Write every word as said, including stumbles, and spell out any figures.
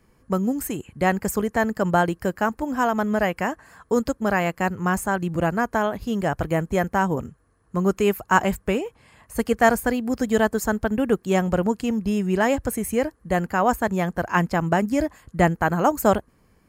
mengungsi dan kesulitan kembali ke kampung halaman mereka untuk merayakan masa liburan Natal hingga pergantian tahun. Mengutip A F P, sekitar seribu tujuh ratusan penduduk yang bermukim di wilayah pesisir dan kawasan yang terancam banjir dan tanah longsor